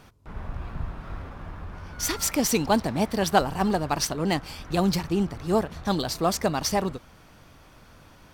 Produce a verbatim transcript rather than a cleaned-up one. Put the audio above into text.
Saps que a cinquanta metres de la Rambla de Barcelona hi ha un jardí interior amb les flors que Mercè Rodoreda...